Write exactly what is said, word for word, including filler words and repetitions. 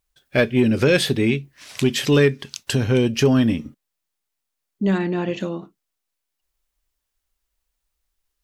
at university which led to her joining? No, not at all.